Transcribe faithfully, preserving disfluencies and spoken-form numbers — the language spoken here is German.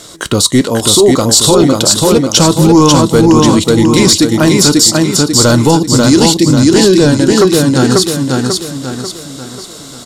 Das geht auch das so geht ganz auch toll so mit einem Flipchart nur, wenn du die richtige Gestik einsetzt, einsetzt mit deinen Worten, die richtigen Bilder in den Köpfen deines